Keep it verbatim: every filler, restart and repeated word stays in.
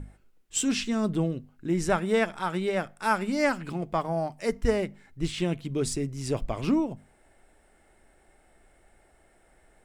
Ce chien dont les arrière-arrière-arrière-grands-parents étaient des chiens qui bossaient dix heures par jour,